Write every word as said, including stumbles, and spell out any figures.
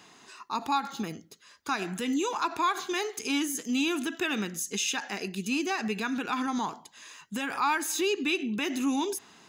apartment. طيب the new apartment is near the pyramids. الشقة الجديدة بجنب الأهرامات. There are three big bedrooms.